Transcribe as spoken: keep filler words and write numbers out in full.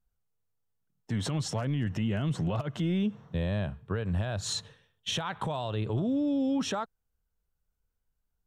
Dude, someone sliding in your D Ms? Lucky. Yeah, Britton Hess. Shot quality. Ooh, shot